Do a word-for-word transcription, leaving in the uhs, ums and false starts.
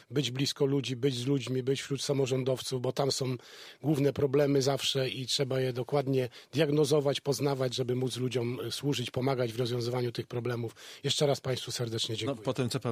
być blisko ludzi, być z ludźmi, być wśród samorządowców, bo tam są główne problemy zawsze i trzeba je dokładnie diagnozować, poznawać, żeby móc ludziom służyć, pomagać w rozwiązywaniu tych problemów. Jeszcze raz Państwu serdecznie dziękuję. No, po tym, co pan